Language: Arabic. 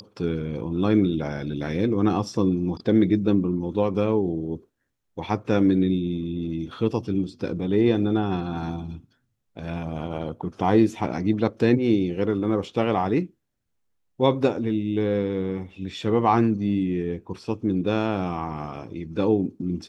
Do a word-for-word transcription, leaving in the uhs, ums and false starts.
آه، اونلاين للع- للعيال، وانا اصلا مهتم جدا بالموضوع ده و... وحتى من الخطط المستقبليه ان انا آه كنت عايز ح- اجيب لاب تاني غير اللي انا بشتغل عليه، وابدا لل... للشباب عندي كورسات من ده، ع- يبداوا من